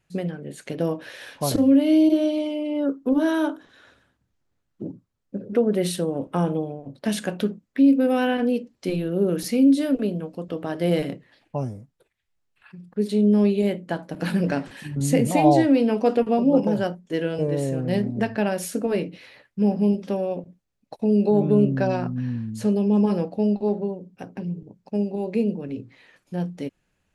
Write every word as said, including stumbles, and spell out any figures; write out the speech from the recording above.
めなんですけど、はい。それはどうでしょう。あの、確かトゥッピグワラニっていう先住民の言葉で、はい。白人の家だったかなんか、せうん、先住ああ、民の言葉言葉で、も混ざってるえんですよね。だえ、からすごい、もう本当、混う合文化、ん、そのままの混合文、あ、あの混合言語になって